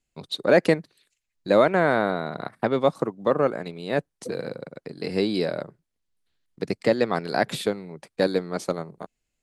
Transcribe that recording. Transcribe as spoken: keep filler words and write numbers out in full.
نوتس. ولكن لو انا حابب اخرج بره الانميات آه، اللي هي بتتكلم عن الاكشن، وتتكلم مثلا